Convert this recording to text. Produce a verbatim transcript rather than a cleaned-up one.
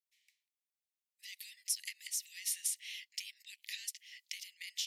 Willkommen zu M S Voices, dem Podcast, der den Menschen